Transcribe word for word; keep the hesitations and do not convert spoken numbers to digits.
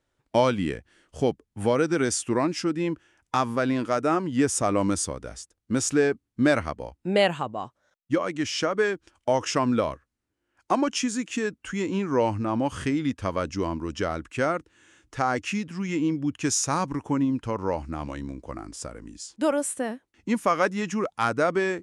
عالیه. خب وارد رستوران شدیم. اولین قدم یه سلام ساده است. مثل مرحبا. مرحبا. یا اگه شب آکشاملار. اما چیزی که توی این راهنما خیلی توجهم رو جلب کرد، تأکید روی این بود که صبر کنیم تا راهنماییمون کنن سر میز. درسته. این فقط یه جور ادب